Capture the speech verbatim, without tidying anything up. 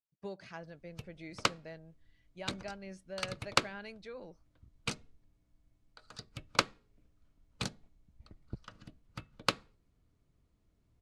book hasn't been produced, and then Young Gun is the, the crowning jewel.